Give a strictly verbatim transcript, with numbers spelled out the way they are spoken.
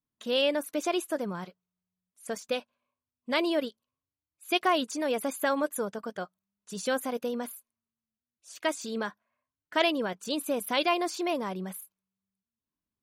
経営のスペシャリストでもある。そして何より世界一の優しさを持つ男と自称されています。しかし今、彼には人生最大の使命があります。